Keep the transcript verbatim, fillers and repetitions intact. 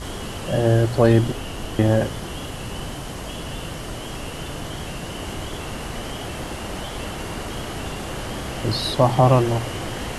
آه طيب. آه الصحراء